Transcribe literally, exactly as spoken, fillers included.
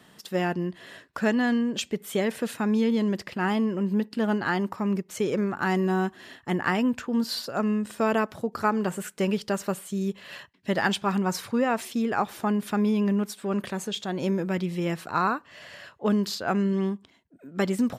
werden können. Speziell für Familien mit kleinen und mittleren Einkommen gibt es hier eben eine, ein Eigentumsförderprogramm. Ähm, das ist, denke ich, das, was Sie mit ansprachen, was früher viel auch von Familien genutzt wurden, klassisch dann eben über die W F A. Und ähm, bei diesem